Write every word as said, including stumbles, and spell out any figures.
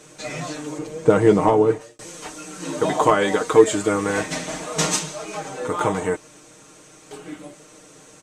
Down here in the hallway. Gotta be quiet, you got coaches down there. Gonna come in here.